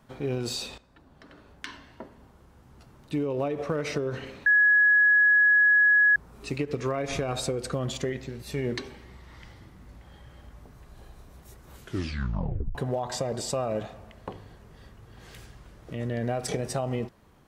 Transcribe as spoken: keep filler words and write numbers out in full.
is do a light pressure to get the drive shaft so it's going straight through the tube. Because you can walk side to side. And then that's going to tell me